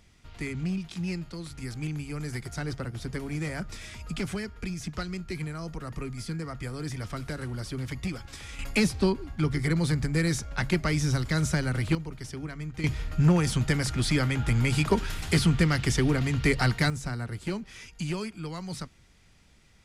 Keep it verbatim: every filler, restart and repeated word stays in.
de mil quinientos, diez mil millones de quetzales, para que usted tenga una idea, y que fue principalmente generado por la prohibición de vapeadores y la falta de regulación efectiva. Esto, lo que queremos entender es a qué países alcanza de la región, porque seguramente no es un tema exclusivamente en México, es un tema que seguramente alcanza a la región, y hoy lo vamos a